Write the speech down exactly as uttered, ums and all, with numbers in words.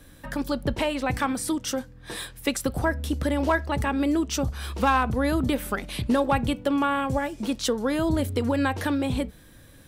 Come flip the page like Kama Sutra. Fix the quirk, keep putting work like I'm in neutral. Vibe real different. Know I get the mind right, get your real lifted when I come and hit.